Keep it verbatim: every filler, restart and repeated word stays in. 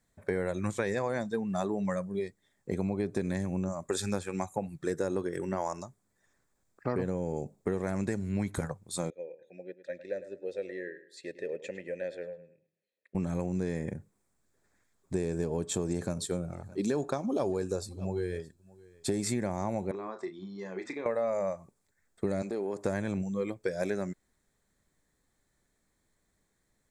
Pero nuestra idea obviamente es un álbum, ¿verdad? Porque es como que tenés una presentación más completa de lo que es una banda, Claro. pero, pero realmente es muy caro. O sea, como como que tranquilamente te puede salir siete ocho millones hacer un, un álbum de, de, de ocho o diez canciones, ¿verdad? Y le buscamos la vuelta, así como que, che, y si grabamos acá la batería, viste que ahora, seguramente vos estás en el mundo de los pedales también.